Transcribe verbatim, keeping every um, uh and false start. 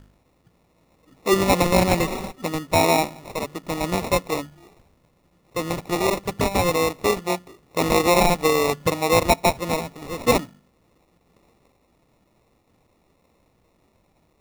Hoy en la mañana les comentaba un ratito en la mesa que, que me inscribí a este tema de del Facebook con la idea de promover la paz en la civilización.